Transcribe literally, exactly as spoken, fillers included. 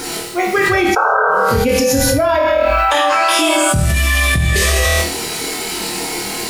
Wait, wait, wait! Don't forget to subscribe!